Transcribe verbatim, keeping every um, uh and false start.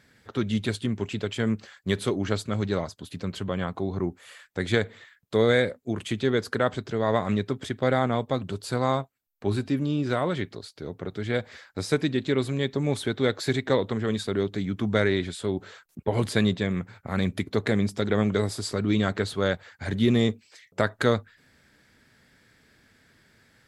to dítě s tím počítačem něco úžasného dělá, spustí tam třeba nějakou hru. Takže to je určitě věc, která přetrvává a mně to připadá naopak docela pozitivní záležitost, jo? Protože zase ty děti rozumějí tomu světu, jak jsi říkal o tom, že oni sledují ty youtubery, že jsou pohlceni těm, já nevím, TikTokem, Instagramem, kde zase sledují nějaké svoje hrdiny, tak